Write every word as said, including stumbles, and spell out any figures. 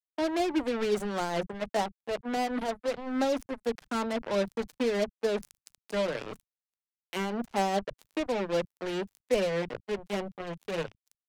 And maybe the reason lies in the fact that men have written most of the comic or satiric ghost stories, and have chivalrously spared the gentle jade.